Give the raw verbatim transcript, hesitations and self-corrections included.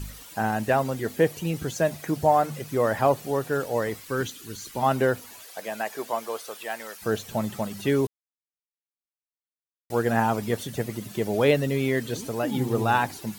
Uh, download your fifteen percent coupon if you're a health worker or a first responder. Again, that coupon goes till January first, twenty twenty-two. We're going to have a gift certificate to give away in the new year just to let you relax from